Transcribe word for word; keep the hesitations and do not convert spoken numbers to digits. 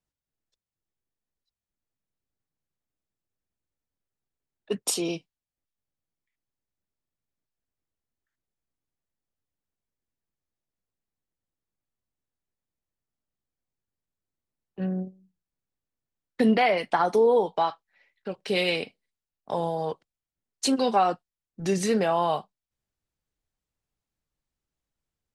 그치. 음. 근데 나도 막 그렇게, 어, 친구가 늦으면